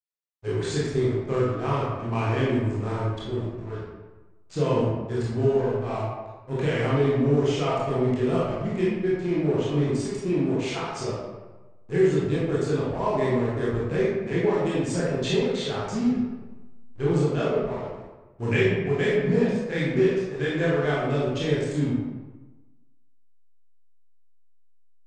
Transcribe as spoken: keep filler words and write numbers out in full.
It was sixteen for thirty-nine, and Miami was nine twenty-three. So it's more about, okay, how many more shots can we get up? If you get fifteen more, I mean sixteen more shots up, there's a difference in a ball game right there, but they, they weren't getting second chance shots either. There was another part. When they when they missed, they missed, and they never got another chance to